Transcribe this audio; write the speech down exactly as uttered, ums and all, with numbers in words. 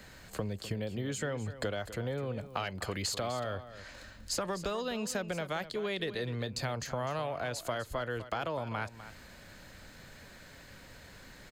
From the Q net Newsroom, good afternoon. I'm Cody Starr. Several buildings have been evacuated in Midtown Toronto as firefighters battle a mass